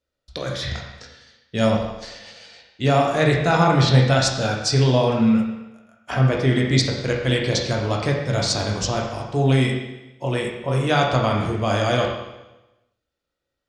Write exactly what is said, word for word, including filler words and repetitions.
toiseksi. Joo. Ja erittäin harmissani tästä, että silloin hän veti yli piste per peli keskiarvolla Ketterässä ennen kuin Saipaa tuli. Oli, oli jäätävän hyvä ja ajoi